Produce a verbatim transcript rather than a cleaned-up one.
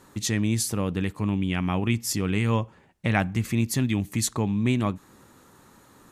Vice Ministro dell'Economia Maurizio Leo è la definizione di un fisco meno